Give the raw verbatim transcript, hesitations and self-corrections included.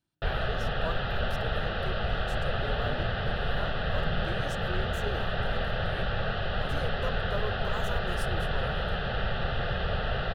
Paris और Amsterdam के बीच चलने वाली बढ़िया और तेज ट्रेन से यात्रा करके मुझे एकदम तरोताज़ा महसूस हो रहा था।